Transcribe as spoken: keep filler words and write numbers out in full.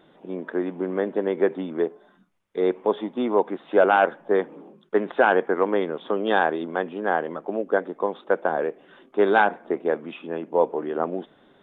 incredibilmente negative. È positivo che sia l'arte, pensare perlomeno, sognare, immaginare, ma comunque anche constatare che è l'arte che avvicina i popoli, è la musica